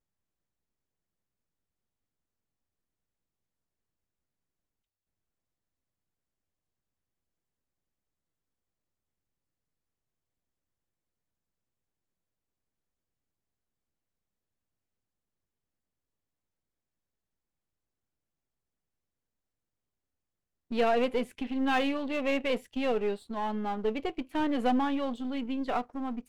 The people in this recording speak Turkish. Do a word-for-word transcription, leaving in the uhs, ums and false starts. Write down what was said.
Ya evet, eski filmler iyi oluyor ve hep eskiyi arıyorsun o anlamda. Bir de bir tane zaman yolculuğu deyince aklıma bir